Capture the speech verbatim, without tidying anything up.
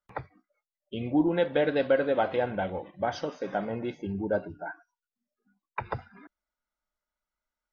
Ingurune berde-berde batean dago, basoz eta mendiz inguratuta.